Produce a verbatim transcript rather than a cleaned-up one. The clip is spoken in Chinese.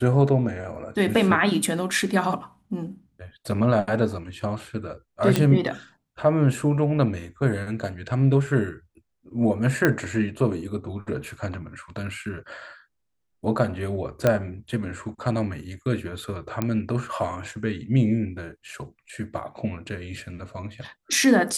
最后都没有了，对，被就是蚂蚁全都吃掉了。嗯，怎么来的，怎么消失的。而对的，且对的。他们书中的每个人，感觉他们都是，我们是只是作为一个读者去看这本书，但是我感觉我在这本书看到每一个角色，他们都是好像是被命运的手去把控了这一生的方向。是的，